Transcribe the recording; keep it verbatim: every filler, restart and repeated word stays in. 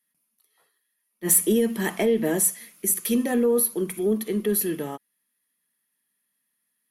Das Ehepaar Elbers ist kinderlos und wohnt in Düsseldorf.